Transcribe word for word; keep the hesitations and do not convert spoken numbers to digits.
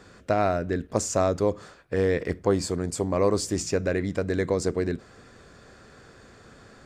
del passato eh, e poi sono insomma loro stessi a dare vita a delle cose poi del